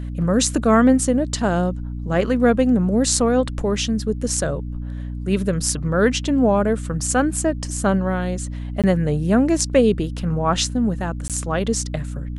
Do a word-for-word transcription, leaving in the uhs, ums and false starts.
Immerse the garments in a tub, lightly rubbing the more soiled portions with the soap. Leave them submerged in water from sunset to sunrise, and then the youngest baby can wash them without the slightest effort.